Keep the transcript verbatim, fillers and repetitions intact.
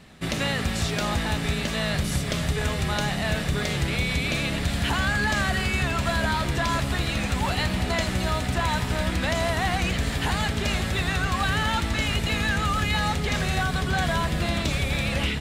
Your happiness, you fill my every need. I'll lie to you, but I'll die for you, and then you'll die for me. I'll keep you, I'll feed you, you'll give me all the blood I need.